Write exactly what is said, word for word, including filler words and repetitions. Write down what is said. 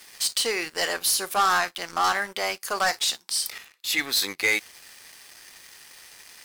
too, that have survived in modern-day collections. She was engaged